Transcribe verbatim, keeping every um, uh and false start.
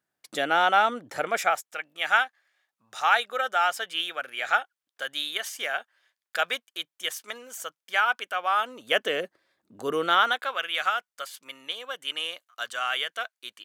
जनानां धर्मशास्त्रज्ञः भाय्गुरदासजीवर्यः तदीयस्य कबित् इत्यस्मिन् सत्यापितवान् यत् गुरुनानकवर्यः तस्मिन्नेव दिने अजायत इति।